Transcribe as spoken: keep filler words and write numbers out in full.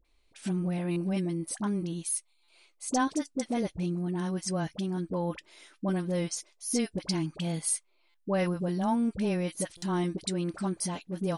from wearing women's undies started developing when I was working on board one of those super tankers, where we were long periods of time between contact with the